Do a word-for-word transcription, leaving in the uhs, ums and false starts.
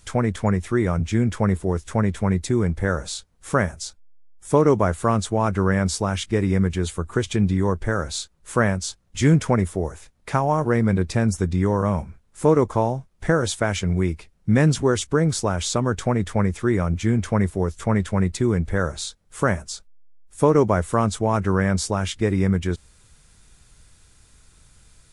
twenty twenty-three on June twenty-fourth, twenty twenty-two in Paris, France. Photo by François Durand slash Getty Images for Christian Dior Paris, France, June twenty-fourth. Kawa Raymond attends the Dior Homme Photo Call, Paris Fashion Week, Menswear Spring slash Summer twenty twenty-three on June twenty-fourth, twenty twenty-two in Paris, France. Photo by François Durand slash Getty Images.